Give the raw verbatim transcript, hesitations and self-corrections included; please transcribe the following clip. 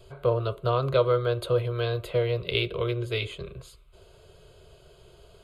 backbone of non-governmental humanitarian aid organizations.